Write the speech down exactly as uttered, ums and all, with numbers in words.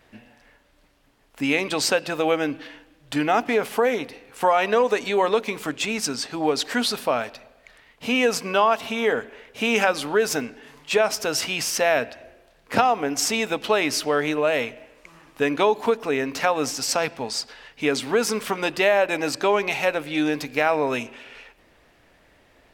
The angel said to the women, "Do not be afraid, for I know that you are looking for Jesus who was crucified. He is not here. He has risen, just as he said. Come and see the place where he lay. Then go quickly and tell his disciples, he has risen from the dead and is going ahead of you into Galilee.